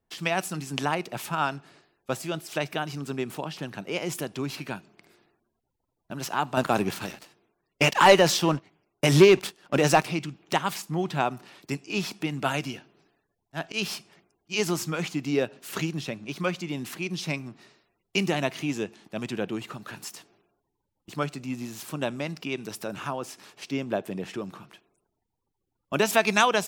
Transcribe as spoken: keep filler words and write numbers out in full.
Schmerzen und diesen Leid erfahren, was wir uns vielleicht gar nicht in unserem Leben vorstellen können. Er ist da durchgegangen. Wir haben das Abendmahl gerade gefeiert. Er hat all das schon erlebt und er sagt, hey, du darfst Mut haben, denn ich bin bei dir. Ja, ich, Jesus möchte dir Frieden schenken. Ich möchte dir den Frieden schenken in deiner Krise, damit du da durchkommen kannst. Ich möchte dir dieses Fundament geben, dass dein Haus stehen bleibt, wenn der Sturm kommt. Und das war genau das,